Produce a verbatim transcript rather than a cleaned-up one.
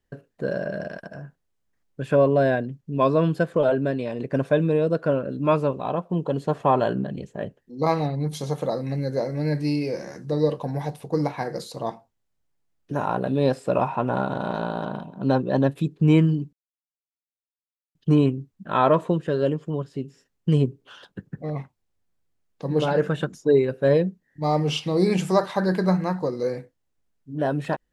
آه، ما شاء الله يعني معظمهم سافروا ألمانيا، يعني اللي كانوا في علم الرياضة كان معظم اللي أعرفهم كانوا سافروا على ألمانيا ساعتها. لا انا نفسي اسافر المانيا دي. المانيا دي الدولة رقم واحد في كل حاجة الصراحة. لا عالمية الصراحة. أنا أنا أنا في اتنين اتنين أعرفهم شغالين في مرسيدس، اتنين اه. طب مش معرفة شخصية، فاهم؟ ما مش ناويين نشوف لك حاجة كده هناك ولا ايه؟ لا مش